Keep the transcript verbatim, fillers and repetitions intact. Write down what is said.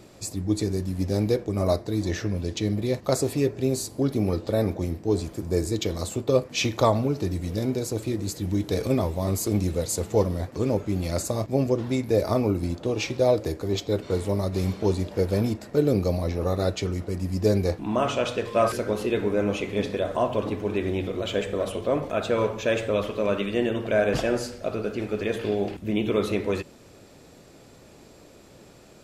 distribuție de dividende până la treizeci și unu decembrie, ca să fie prins ultimul tren cu impozit de zece la sută și ca multe dividende să fie distribuite în avans în diverse forme. În opinia sa, vom vorbi de anul viitor și de alte creșteri pe zona de impozit pe venit, pe lângă majorarea celui pe dividende. M-aș aștepta să considere guvernul și creșterea altor tipuri de venituri la șaisprezece la sută. Acel șaisprezece la sută la dividende nu prea are sens atâta timp cât restul veniturilor se impozitează.